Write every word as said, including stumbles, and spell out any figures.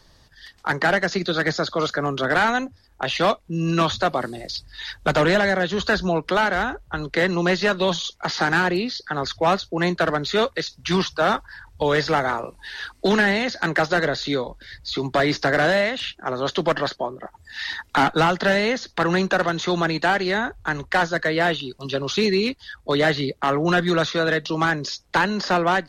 Encara que sigui totes aquestes coses que no ens agraden, això no està permès. La teoria de la guerra justa és molt clara en què només hi ha dos escenaris en els quals una intervenció és justa o és legal. Una és en cas d'agressió. Si un país t'agredeix, aleshores tu pots respondre. L'altra és per una intervenció humanitària en cas de que hi hagi un genocidi o hi hagi alguna violació de drets humans tan salvatge